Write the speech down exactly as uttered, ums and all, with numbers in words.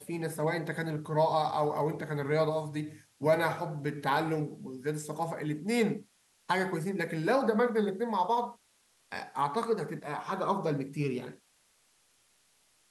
فينا، سواء انت كان القراءه او او انت كان الرياضه قصدي، وانا حب التعلم وزياده الثقافه، الاثنين حاجه كويسين، لكن لو دمجنا الاثنين مع بعض اعتقد هتبقى حاجه افضل بكتير يعني.